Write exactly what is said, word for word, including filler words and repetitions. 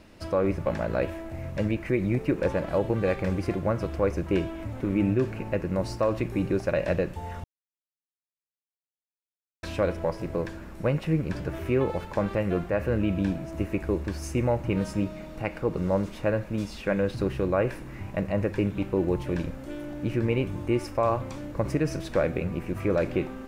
stories about my life, and recreate YouTube as an album that I can visit once or twice a day to relook at the nostalgic videos that I added as short as possible. Venturing into the field of content will definitely be difficult to simultaneously tackle the nonchalantly strenuous social life and entertain people virtually. If you made it this far, consider subscribing if you feel like it.